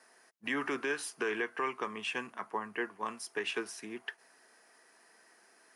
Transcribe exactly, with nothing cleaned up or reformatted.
Due to this, the Electoral Commission appointed one special seat.